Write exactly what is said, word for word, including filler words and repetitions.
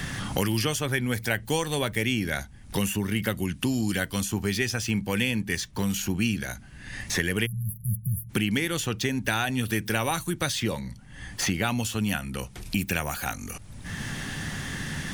Orgullosos de nuestra Córdoba querida, con su rica cultura, con sus bellezas imponentes, con su vida. Celebremos primeros ochenta años de trabajo y pasión. Sigamos soñando y trabajando.